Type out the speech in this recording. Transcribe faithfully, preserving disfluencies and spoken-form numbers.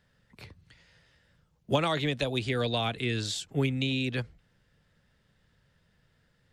One argument that we hear a lot is we need